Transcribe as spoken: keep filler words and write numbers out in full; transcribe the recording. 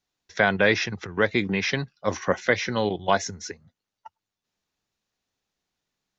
Foundation for Recognition of Professional Licensing.